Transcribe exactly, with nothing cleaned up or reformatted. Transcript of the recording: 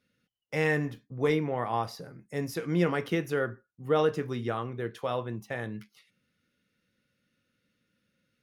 and way more awesome. And so, you know, my kids are relatively young. They're twelve and ten.